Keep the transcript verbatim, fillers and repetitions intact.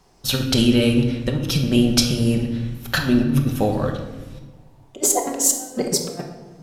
sort of dating that we can maintain coming forward. This episode is